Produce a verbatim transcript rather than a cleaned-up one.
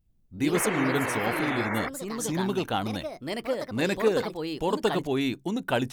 ദിവസം മുഴുവൻ സോഫയിലിരുന്ന് സിനിമകൾ കാണുന്നേ. നിനക്ക് നിനക്ക് പുറത്തൊക്കെ പോയി ഒന്ന് കളിച്ചു